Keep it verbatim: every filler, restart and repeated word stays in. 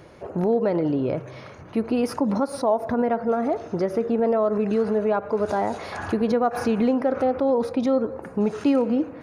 वो मैंने ली है, क्योंकि इसको बहुत सॉफ्ट हमें रखना है, जैसे कि मैंने और वीडियोस में भी आपको बताया। क्योंकि जब आप सीडलिंग करते हैं तो उसकी जो मिट्टी होगी